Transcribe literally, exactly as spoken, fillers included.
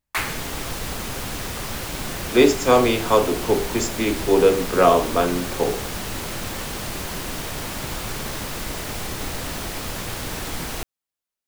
Please tell me how to cook crispy golden brown mantou.